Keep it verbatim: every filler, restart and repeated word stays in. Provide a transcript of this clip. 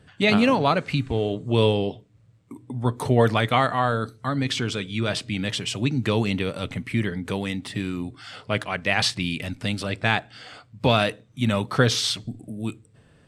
Yeah, um, you know, a lot of people will record, like our, our, our mixer is a U S B mixer, so we can go into a computer and go into like Audacity and things like that. But, you know, Chris, w-